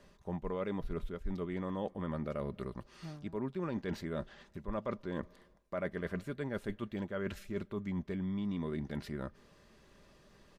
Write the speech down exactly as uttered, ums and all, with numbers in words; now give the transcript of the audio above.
comprobaremos si lo estoy haciendo bien o no, o me mandará otro, ¿no? Ah. Y por último, la intensidad. Es decir, por una parte, para que el ejercicio tenga efecto, tiene que haber cierto dintel mínimo de intensidad.